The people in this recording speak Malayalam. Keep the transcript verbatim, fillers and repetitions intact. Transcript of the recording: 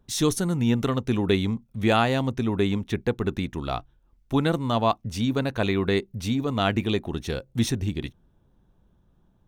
ശ്വസനനിയന്ത്രണത്തിലൂടെയും വ്യായാമത്തിലൂടെയും ചിട്ടപ്പെടുത്തിയിട്ടുള്ള പുനർനവ ജീവനകലയുടെ ജീവനാഡികളെക്കുറിച്ച് വിശദീകരി